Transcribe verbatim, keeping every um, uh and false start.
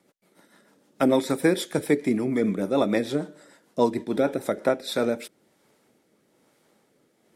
En els afers que afectin un membre de la Mesa, el diputat afectat s'ha d'abstenir.